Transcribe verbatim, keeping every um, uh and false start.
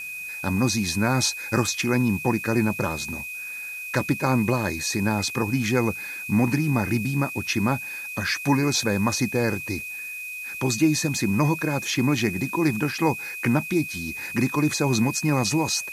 A mnozí z nás rozčilením polikali na prázdno. Kapitán Bligh si nás prohlížel modrýma rybíma očima a špulil své masité rty. Později jsem si mnohokrát všiml, že kdykoliv došlo k napětí, kdykoliv se ho zmocnila zlost,